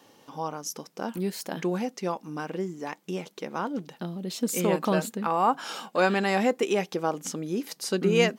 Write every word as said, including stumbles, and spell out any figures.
Haraldsdotter. Just det. Då hette jag Maria Ekevald. Ja, det känns så egentligen konstigt. Ja, och jag menar jag hette Ekevald som gift, så det mm.